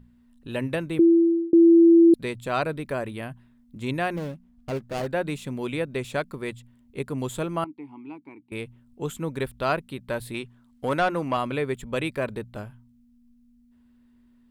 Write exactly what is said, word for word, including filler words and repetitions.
London ਦੀ ਦੇ ਚਾਰ ਅਧਿਕਾਰੀਆਂ, ਜਿਨ੍ਹਾਂ ਨੇ ਅਲ ਕਾਇਦਾ ਦੀ ਸ਼ਮੂਲੀਅਤ ਦੇ ਸ਼ੱਕ ਵਿੱਚ ਇੱਕ ਮੁਸਲਮਾਨ 'ਤੇ ਹਮਲਾ ਕਰਕੇ ਉਸ ਨੂੰ ਗ੍ਰਿਫਤਾਰ ਕੀਤਾ ਸੀ, ਉਨ੍ਹਾਂ ਨੂੰ ਮਾਮਲੇ ਵਿੱਚ ਬਰੀ ਕਰ ਦਿੱਤਾ।